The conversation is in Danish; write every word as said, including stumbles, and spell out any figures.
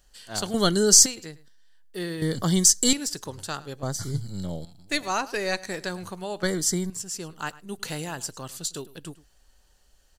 Ja. Så hun var nede og se det. Øh, og hendes eneste kommentar, vil jeg bare sige, no. det var, da, jeg, da hun kom over bag ved scenen, så siger hun, ej, nu kan jeg altså godt forstå, at du